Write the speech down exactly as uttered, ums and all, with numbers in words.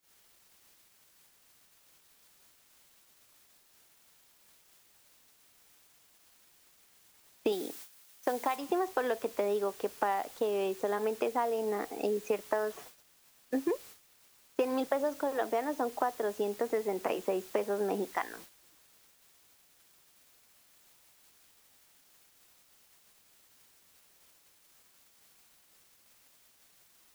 Sí, son carísimas por lo que te digo, que pa que solamente salen a en ciertos ujú, cien mil pesos colombianos son cuatrocientos sesenta y seis pesos mexicanos.